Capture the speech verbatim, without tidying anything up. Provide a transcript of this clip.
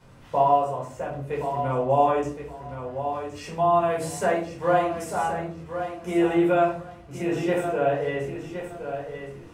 Bars are seven fifty mil wide. Shimano Saint brakes and gear lever. You see the shifter is